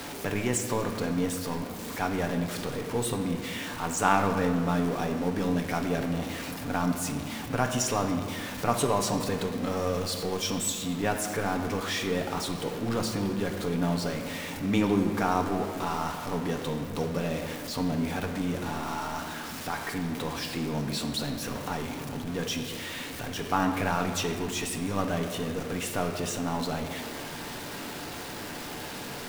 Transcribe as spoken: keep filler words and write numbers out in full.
priestor, to je miesto kaviareň, v ktorej pôsobí a zároveň majú aj mobilné kaviarne v rámci Bratislavy. Pracoval som v tejto e, spoločnosti viackrát, dlhšie a sú to úžasní ľudia, ktorí naozaj milujú kávu a robia to dobre. Som na nich hrdý a takýmto štýlom by som sa im chcel aj odvďačiť. Takže pán Králiček, určite si vyhľadajte, pristavte sa naozaj.